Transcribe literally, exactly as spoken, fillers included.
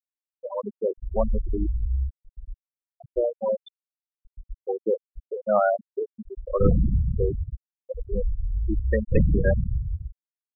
I want to take one of these and I want to hold it. So now I am taking this other, so I'm going to do the same thing here.